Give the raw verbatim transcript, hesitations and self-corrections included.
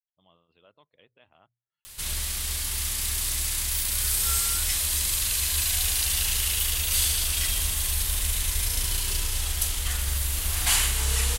Ja mä olin sillä, että okei, tehdään.